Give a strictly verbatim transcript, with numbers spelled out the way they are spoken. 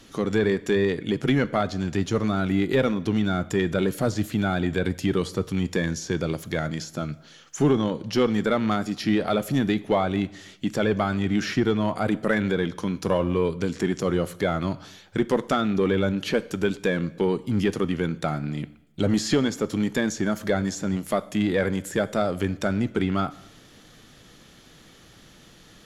Ricorderete, le prime pagine dei giornali erano dominate dalle fasi finali del ritiro statunitense dall'Afghanistan. Furono giorni drammatici alla fine dei quali i talebani riuscirono a riprendere il controllo del territorio afghano, riportando le lancette del tempo indietro di vent'anni. La missione statunitense in Afghanistan infatti era iniziata vent'anni prima